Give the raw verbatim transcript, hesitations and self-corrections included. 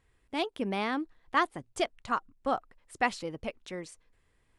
Thank you, ma'am. That's a tip-top book, especially the pictures.